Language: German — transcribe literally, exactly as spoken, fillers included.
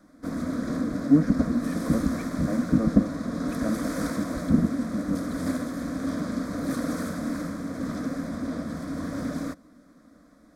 ursprüngliche kosmische Kleinkörper stammt aus dem